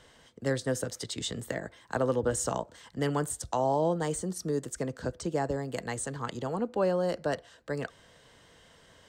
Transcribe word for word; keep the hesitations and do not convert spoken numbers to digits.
There's no substitutions there. Add a little bit of salt. And then once it's all nice and smooth, it's going to cook together and get nice and hot. You don't want to boil it, but bring it